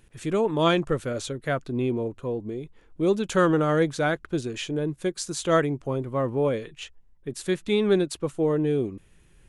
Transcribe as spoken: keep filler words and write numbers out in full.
"If you don't mind, Professor," Captain Nemo told me, "we'll determine our exact position and fix the starting point of our voyage. It's fifteen minutes before noon."